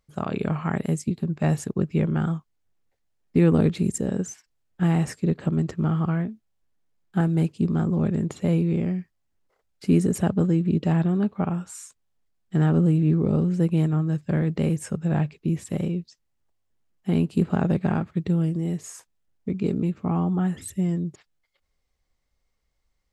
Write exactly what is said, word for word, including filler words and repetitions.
with all your heart as you confess it with your mouth. Dear Lord Jesus, I ask you to come into my heart. I make you my Lord and Savior. Jesus, I believe you died on the cross, and I believe you rose again on the third day so that I could be saved. Thank you, Father God, for doing this. Forgive me for all my sins.